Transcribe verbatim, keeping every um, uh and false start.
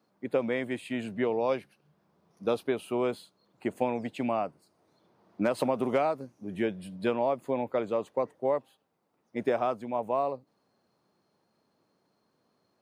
e também vestígios biológicos das pessoas que foram vitimadas. Nessa madrugada, do dia dezenove, foram localizados quatro corpos enterrados em uma vala.